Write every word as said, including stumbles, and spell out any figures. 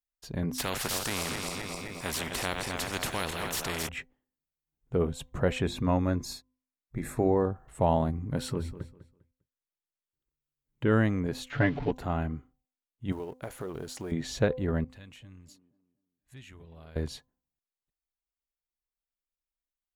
and self-esteem as you tap into the twilight stage, those precious moments before falling asleep. During this tranquil time, you will effortlessly set your intentions, visualize,